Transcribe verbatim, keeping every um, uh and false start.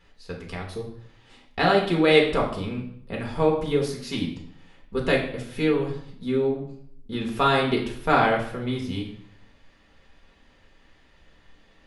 said the council. "I like your way of talking, and hope you'll succeed, but I feel you, you'll find it far from easy."